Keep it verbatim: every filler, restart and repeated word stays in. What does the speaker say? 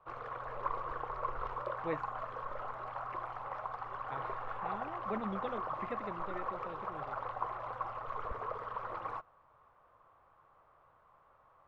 Pues... Ajá. Bueno, nunca lo... Fíjate que nunca había pensado eso con eso.